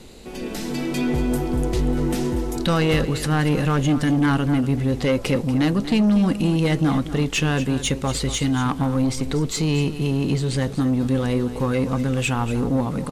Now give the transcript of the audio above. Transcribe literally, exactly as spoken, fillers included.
To je u stvari rođendan Narodne biblioteke u Negotinu i jedna od priča biće posvećena ovoj instituciji i izuzetnom jubileju koji obeležavaju u ovoj godini.